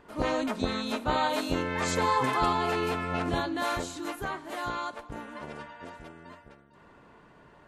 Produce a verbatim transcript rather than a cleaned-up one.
Chodívají, šahají na našu zahrádku.